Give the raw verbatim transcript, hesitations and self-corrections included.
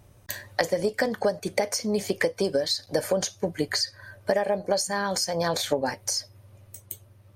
Es dediquen quantitats significatives de fons públics per a reemplaçar els senyals robats.